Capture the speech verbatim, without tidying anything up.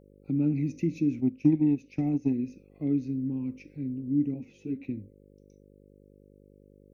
Among his teachers were Julius Chazes, Ozan March, and Rudolf Serkin.